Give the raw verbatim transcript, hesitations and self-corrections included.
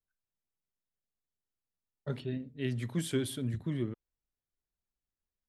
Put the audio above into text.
Ok. Et du coup, ce, ce- du coup, euh,